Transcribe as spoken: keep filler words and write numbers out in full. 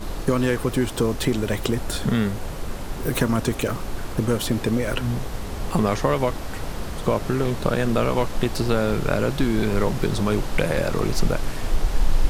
Ja, ni har ju fått ut tillräckligt. Mm. Det kan man tycka. Det behövs inte mer. Mm. Annars har det varit skapligt lugnt. Enda har varit lite så här, är det du Robin som har gjort det här och lite sådär.